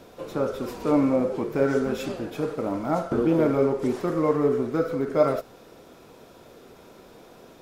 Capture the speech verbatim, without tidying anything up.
Ceea ce stă în puterele și priceperea mea, binele locuitorilor județului Caraș.